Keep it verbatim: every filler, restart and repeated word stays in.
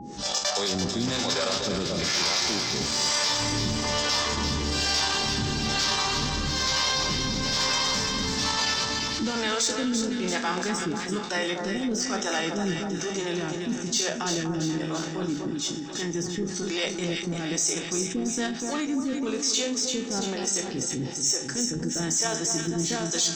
Poi un fine moderato da tutto. Doamnelor și domnilor, bine v-am găsit! Lupta electorală scoate la iveală atitudinile artistice ale oamenilor politici. Când discursurile electorale se epuizează, unii dintre politicieni încep armele secrete. Se cânt, dansează, se dirigează și